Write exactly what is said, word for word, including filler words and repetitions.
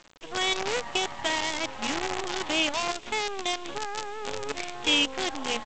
When you get back, you'll be all thin and brown. Gee, couldn't we